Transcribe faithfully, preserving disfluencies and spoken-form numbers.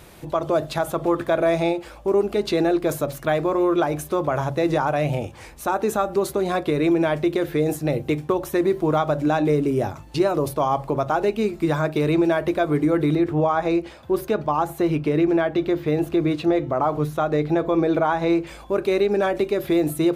पर तो अच्छा सपोर्ट कर रहे हैं और उनके चैनल के सब्सक्राइबर और लाइक्स तो बढ़ाते जा रहे हैं। साथ ही साथ दोस्तों यहाँ कैरी मिनाटी के फैंस ने टिकटॉक से भी पूरा बदला ले लिया। जी हाँ दोस्तों, आपको बता दें कि यहाँ कैरी मिनाटी का वीडियो डिलीट हुआ है, उसके बाद से ही कैरी मिनाटी के फैंस के बीच में एक बड़ा गुस्सा देखने को मिल रहा है और कैरी मिनाटी के फैंस ये